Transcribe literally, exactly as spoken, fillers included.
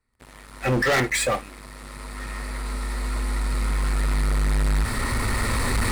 and drank some.